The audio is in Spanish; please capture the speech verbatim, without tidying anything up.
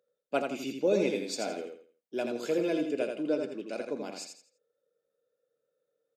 Participó en el ensayo "La mujer en la literatura" de Plutarco Marx.